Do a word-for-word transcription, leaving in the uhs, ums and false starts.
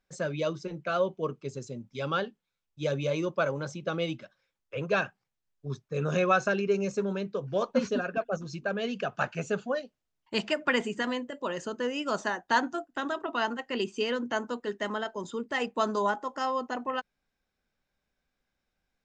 se había ausentado porque se sentía mal y había ido para una cita médica. Venga, usted no se va a salir en ese momento, bota y se larga para su cita médica. ¿Para qué se fue? Es que precisamente por eso te digo, o sea, tanto, tanta propaganda que le hicieron, tanto que el tema de la consulta, y cuando va a tocar votar por la